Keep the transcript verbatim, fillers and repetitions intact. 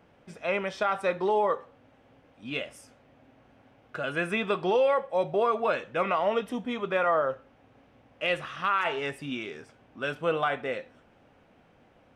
He's aiming shots at Glorb. Yes. Because it's either Glorb or Boy What. Them the only two people that are as high as he is. Let's put it like that.